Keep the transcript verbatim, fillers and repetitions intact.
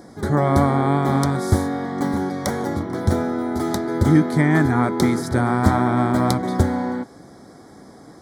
cross. You cannot be stopped.